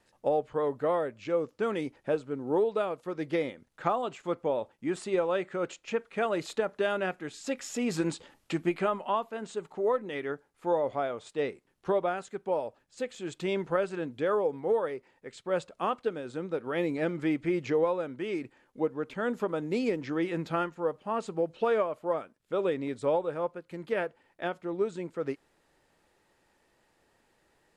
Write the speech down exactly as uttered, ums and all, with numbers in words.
All-Pro guard Joe Thuney has been ruled out for the game. College football, U C L A coach Chip Kelly stepped down after six seasons to become offensive coordinator for Ohio State. Pro basketball, Sixers team president Daryl Morey expressed optimism that reigning M V P Joel Embiid would return from a knee injury in time for a possible playoff run. Philly needs all the help it can get after losing for the